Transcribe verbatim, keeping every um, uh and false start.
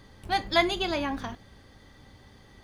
แล้วนี่กินอะไรยังคะ